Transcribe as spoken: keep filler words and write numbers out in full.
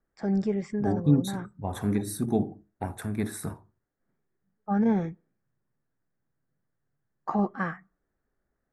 전기를 쓴다는 뭐든지, 거구나. 뭐, 전기를 쓰고, 어, 전기를 써. 저는 거, 아,